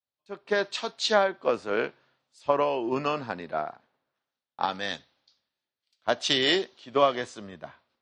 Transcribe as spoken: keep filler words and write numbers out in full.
어떻게 처치할 것을 서로 의논하니라. 아멘. 같이 기도하겠습니다.